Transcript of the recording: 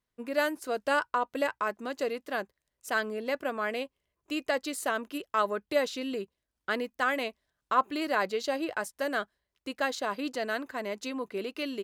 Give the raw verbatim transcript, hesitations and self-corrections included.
जहांगीरान स्वता आपल्या आत्मचरित्रांत सांगिल्ले प्रमाणें ती ताची सामकी आवडटी आशिल्ली आनी ताणें आपली राजेशाही आसतना तिका शाही जनानखान्याची मुखेली केल्ली.